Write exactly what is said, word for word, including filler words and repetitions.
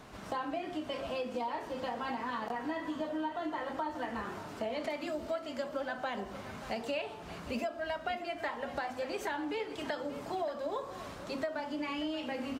Sambil kita adjust dekat mana? Ha, Ratna tiga puluh lapan tak lepas Ratna. Saya tadi ukur tiga puluh lapan. Okey. tiga puluh lapan dia tak lepas. Jadi sambil kita ukur tu, kita bagi naik, bagi